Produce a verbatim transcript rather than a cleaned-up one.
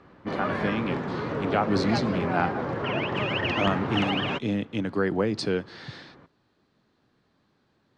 kind of thing, and, and God was using me in that um, in, in in a great way to